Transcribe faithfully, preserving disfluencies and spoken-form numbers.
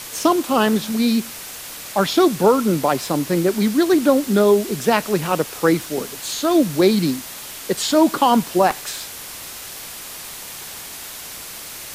Sometimes we are so burdened by something that we really don't know exactly how to pray for it. It's so weighty. It's so complex.